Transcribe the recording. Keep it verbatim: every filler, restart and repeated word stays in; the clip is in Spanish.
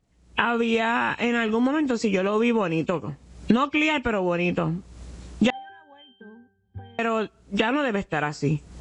había en algún momento, si yo lo vi bonito, no clear, pero bonito. Ya yo lo he vuelto, pero ya no debe estar así.